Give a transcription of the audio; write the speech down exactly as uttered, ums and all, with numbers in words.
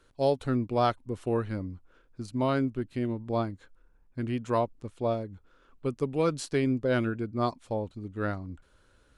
All turned black before him. His mind became a blank, and he dropped the flag. But the blood-stained banner did not fall to the ground.